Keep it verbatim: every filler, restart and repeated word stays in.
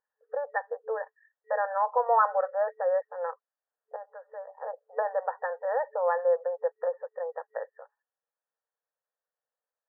fritas, frituras, pero no como hamburguesa y eso no. Entonces eh, venden bastante de eso, vale veinte pesos, treinta pesos.